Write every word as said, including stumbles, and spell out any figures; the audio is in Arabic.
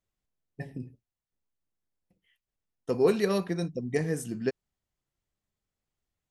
طب قول لي اه كده، انت مجهز لبلاد؟